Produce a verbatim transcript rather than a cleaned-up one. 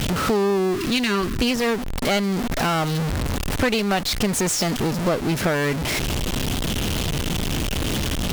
who, you know, these are, and um, pretty much consistent with what we've heard.